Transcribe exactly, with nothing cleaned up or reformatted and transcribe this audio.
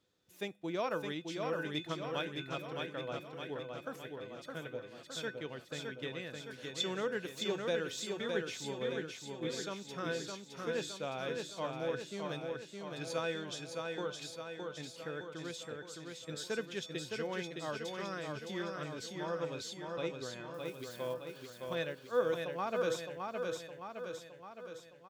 think we ought to reach we ought to become enlightened enough to make our life work perfectly. It's kind of a circular thing we get in. So in order to feel better spiritually, we sometimes criticize our more human desires, desires, and characteristics. Instead of just enjoying our time here on this marvelous playground we call planet Earth, a lot of us, a lot of us, a lot of us, a lot of us,